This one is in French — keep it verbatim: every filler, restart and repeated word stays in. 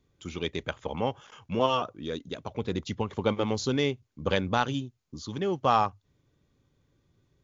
toujours été performant. Moi, y a, y a, par contre, il y a des petits points qu'il faut quand même mentionner. Brent Barry, vous vous souvenez ou pas?